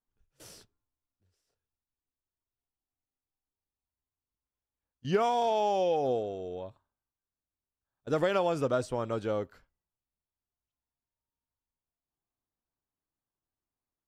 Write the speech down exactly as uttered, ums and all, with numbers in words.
Yo! The Reyna one's the best one, no joke.